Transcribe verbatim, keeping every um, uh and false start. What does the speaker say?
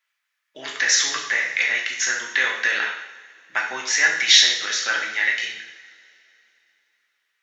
Urtez urte eraikitzen dute hotela, bakoitzean diseinu ezberdinarekin.